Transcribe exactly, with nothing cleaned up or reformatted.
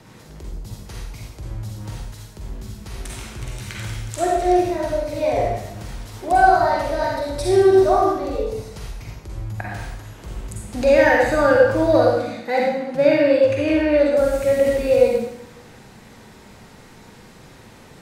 What do we have here? Well, I got the two zombies. They are so cool. I'm very curious what's going to be in.